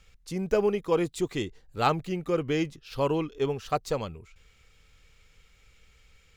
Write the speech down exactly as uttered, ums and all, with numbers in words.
চিন্তামণি করের চোখে রামকিঙ্কর বেইজ সরল এবং সাচ্চা মানুষ